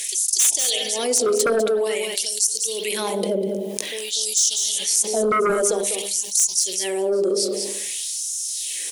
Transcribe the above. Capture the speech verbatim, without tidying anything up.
Mister Stelling wisely turned away and closed the door behind him. Boys' shyness only wears off in the absence of their elders.